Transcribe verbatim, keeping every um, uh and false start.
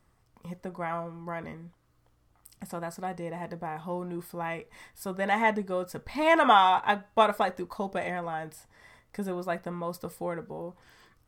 hit the ground running. So that's what I did. I had to buy a whole new flight. So then I had to go to Panama. I bought a flight through Copa Airlines because it was like the most affordable.